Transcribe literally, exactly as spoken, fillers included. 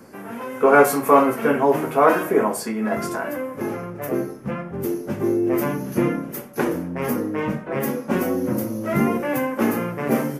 Go have some fun with pinhole photography, and I'll see you next time.